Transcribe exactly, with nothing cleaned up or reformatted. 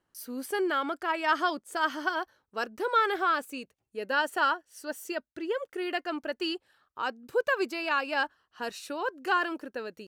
Susan नामकायाः उत्साहः वर्धमानः आसीत् यदा सा स्वस्य प्रियं क्रीडकं प्रति अद्भुतविजयाय हर्षोद्गारं कृतवती।